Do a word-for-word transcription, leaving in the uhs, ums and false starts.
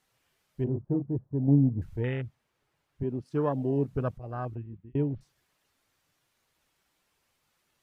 pelo seu testemunho de fé, pelo seu amor pela palavra de Deus.